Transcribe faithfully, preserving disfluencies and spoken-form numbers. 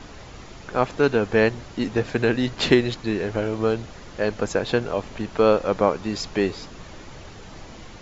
After the ban, it definitely changed the environment and perception of people about this space.